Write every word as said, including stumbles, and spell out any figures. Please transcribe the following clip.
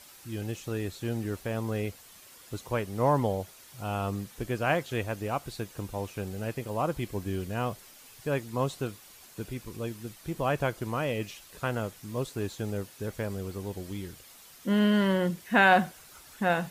you initially assumed your family was quite normal, um, because I actually had the opposite compulsion, and I think a lot of people do. Now, I feel like most of the people, like the people I talk to my age, kind of mostly assume their their family was a little weird. Mm, huh, huh.